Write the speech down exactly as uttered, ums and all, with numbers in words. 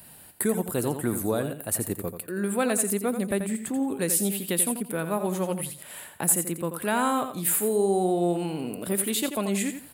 Que représente le voile à cette époque ? Le voile à cette époque n'est pas du tout la signification qu'il peut avoir aujourd'hui. À cette époque-là, il faut réfléchir qu'on est juste